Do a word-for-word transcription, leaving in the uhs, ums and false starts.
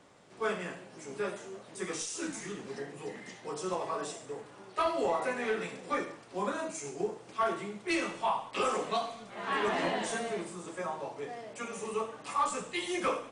外面处在这个市局里的工作，我知道他的行动。当我在那个领会我们的主他已经变化得荣了，这个荣升这个字是非常宝贝，就是说说他是第一个